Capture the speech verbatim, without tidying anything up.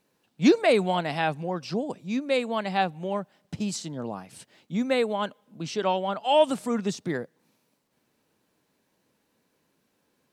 You may want to have more joy. You may want to have more peace in your life. You may want, we should all want all the fruit of the Spirit.